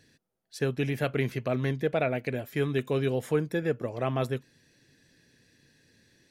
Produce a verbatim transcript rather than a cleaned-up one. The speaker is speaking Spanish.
Se utiliza principalmente para la creación de código fuente de programas de